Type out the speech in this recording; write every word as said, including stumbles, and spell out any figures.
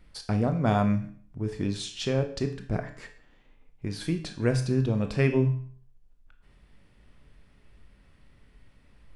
A young man with his chair tipped back. His feet rested on a table.